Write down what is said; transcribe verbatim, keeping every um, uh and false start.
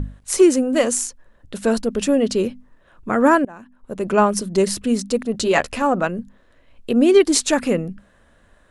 Seizing this, the first opportunity, Miranda, with a glance of displeased dignity at Caliban, immediately struck in.